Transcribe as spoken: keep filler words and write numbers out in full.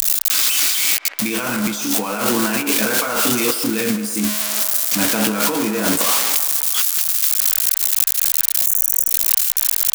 Bigarren pisuko alargunari erreparatu diozu lehen bizi, merkaturako bidean doa.